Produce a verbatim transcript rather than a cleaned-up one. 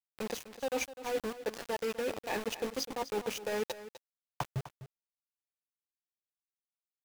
ein bestimmtes Vorschreiben wird in der Regel in ein bestimmtes Maß so gestellt.